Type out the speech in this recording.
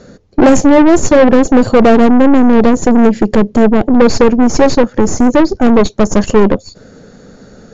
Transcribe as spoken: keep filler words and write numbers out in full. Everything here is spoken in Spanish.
Las nuevas obras mejorarán de manera significativa los servicios ofrecidos a los pasajeros.